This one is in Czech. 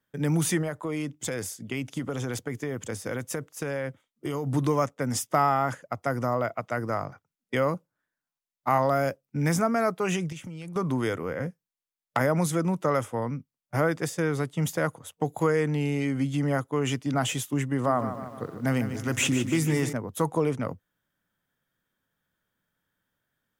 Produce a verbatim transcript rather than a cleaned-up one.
nemusím jako jít přes gatekeepers, respektive přes recepce, jo, budovat ten vztah a tak dále a tak dále, jo. Ale neznamená to, že když mi někdo důvěruje a já mu zvednu telefon, helejte se, zatím jste jako spokojený, vidím jako, že ty naši služby vám, jako, nevím, zlepšili biznis nebo cokoliv, nebo